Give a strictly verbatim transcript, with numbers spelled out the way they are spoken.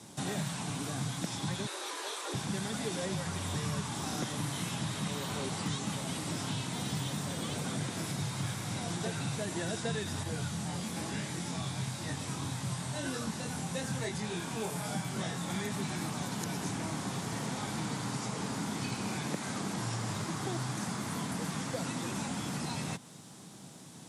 Yeah, yeah. I don't, there might be a way where I can say like I will go to that, that, yeah, that, that is cool. Yeah. And then that's, that's what I do in cool. Right. I'm able to